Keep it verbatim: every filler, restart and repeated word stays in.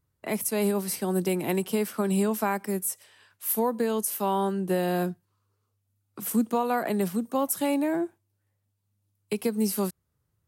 echt twee heel verschillende dingen. En ik geef gewoon heel vaak het voorbeeld van de voetballer en de voetbaltrainer. Ik heb niet veel